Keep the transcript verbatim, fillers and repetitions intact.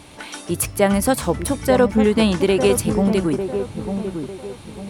이 직장에서 접촉자로 분류된 이들에게 제공되고 있다.